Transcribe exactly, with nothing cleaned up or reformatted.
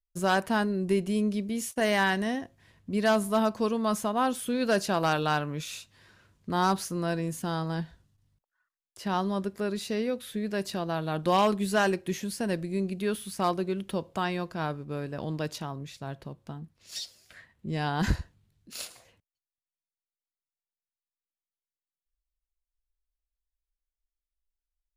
Zaten dediğin gibiyse yani biraz daha korumasalar suyu da çalarlarmış. Ne yapsınlar insanlar? Çalmadıkları şey yok, suyu da çalarlar. Doğal güzellik düşünsene, bir gün gidiyorsun Salda Gölü toptan yok abi böyle. Onu da çalmışlar toptan. Ya